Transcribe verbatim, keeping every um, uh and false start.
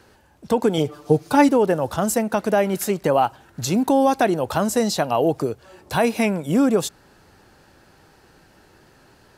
特に北海道での感染拡大については人口当たりの感染者が多く大変憂慮し